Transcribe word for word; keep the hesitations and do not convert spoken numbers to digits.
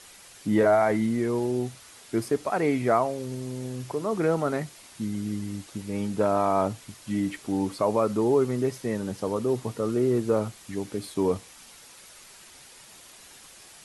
E aí eu, eu separei já um cronograma, né? Que, que vem da, de, tipo, Salvador e vem descendo, né? Salvador, Fortaleza, João Pessoa.